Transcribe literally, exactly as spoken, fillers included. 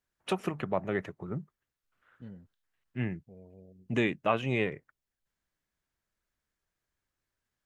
갑작스럽게 만나게 됐거든. 음. 음. 오. 근데 나중에